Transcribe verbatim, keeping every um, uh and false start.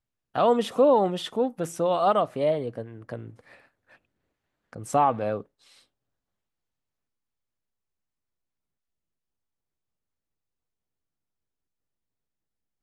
هو مش خوف، هو مش خوف، بس هو قرف يعني. كان كان كان صعب أوي.